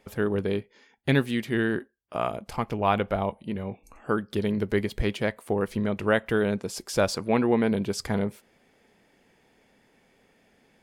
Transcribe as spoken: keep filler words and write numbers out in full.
with her where they interviewed her, uh, talked a lot about, you know, her getting the biggest paycheck for a female director and the success of Wonder Woman, and just kind of